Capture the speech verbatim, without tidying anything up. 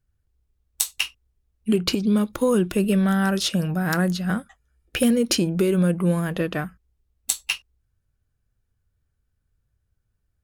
Jotich ma pol pege mar chieng' baraja, pia ni tich bedo maduong' adada.